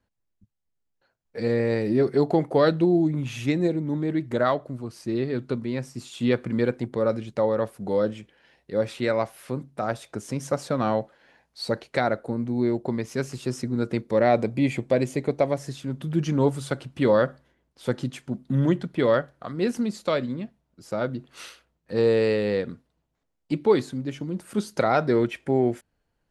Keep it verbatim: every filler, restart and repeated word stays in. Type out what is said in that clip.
É, eu, eu concordo em gênero, número e grau com você. Eu também assisti a primeira temporada de Tower of God. Eu achei ela fantástica, sensacional. Só que, cara, quando eu comecei a assistir a segunda temporada, bicho, parecia que eu tava assistindo tudo de novo, só que pior. Só que, tipo, muito pior. A mesma historinha, sabe? É, E, pô, isso me deixou muito frustrado. Eu, tipo.